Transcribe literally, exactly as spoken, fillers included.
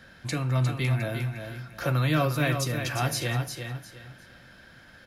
症状的病人可能要在检查前